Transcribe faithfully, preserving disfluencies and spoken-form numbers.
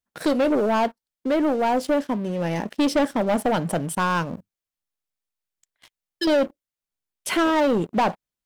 คือไม่รู้ว่าไม่รู้ว่าเชื่อคำนี้ไหมอะพี่เชื่อคำว่าสวรรค์สรรสร้างคือใช่แบบ